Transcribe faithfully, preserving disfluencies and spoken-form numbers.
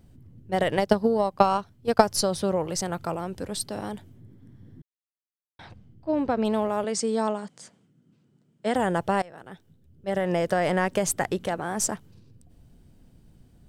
Merenneito huokaa ja katsoo surullisena kalanpyrystöään. Kumpa minulla olisi jalat? Eräänä päivänä Merenneito ei enää kestä ikäväänsä.